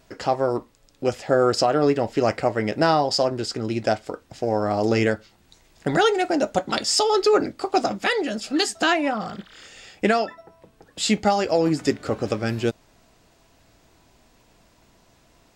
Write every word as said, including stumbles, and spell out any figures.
cover with her, so I really don't feel like covering it now, so I'm just going to leave that for, for uh, later. I'm really going to put my soul into it and cook with a vengeance from this day on. You know, she probably always did cook with a vengeance.